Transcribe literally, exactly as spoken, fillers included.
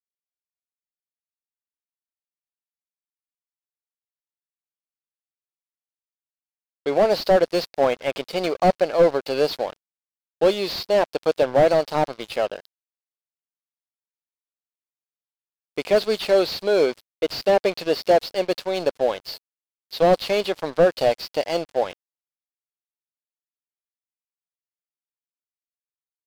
We want to start at this point and continue up and over to this one. We'll use snap to put them right on top of each other. Because we chose smooth, it's snapping to the steps in between the points, so I'll change it from vertex to endpoint.